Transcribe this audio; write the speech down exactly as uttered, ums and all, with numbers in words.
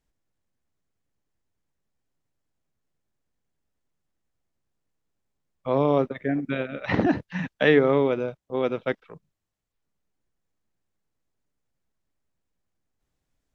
اه ده كان ده. ايوه هو ده هو ده فاكره.